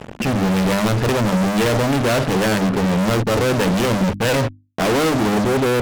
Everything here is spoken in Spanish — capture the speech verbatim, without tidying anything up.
chungo, me quedaba más cerca, cuando llega para mi casa, ya, y como no al correo de aquí, pero está bueno que nosotros